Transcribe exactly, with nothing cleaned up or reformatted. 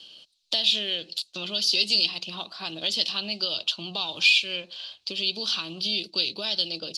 但是怎么说，雪景也还挺好看的，而且它那个城堡是就是一部韩剧鬼怪的那个